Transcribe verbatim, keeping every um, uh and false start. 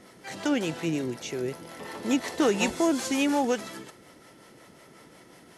Кто не переучивает? Никто. Японцы не могут